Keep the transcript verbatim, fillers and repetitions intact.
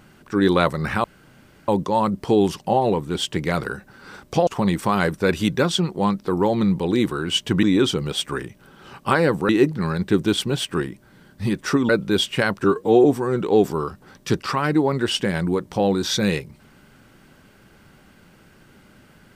eleven, how God pulls all of this together. Paul twenty-five, that he doesn't want the Roman believers to be is a mystery. I have read ignorant of this mystery. He truly read this chapter over and over to try to understand what Paul is saying.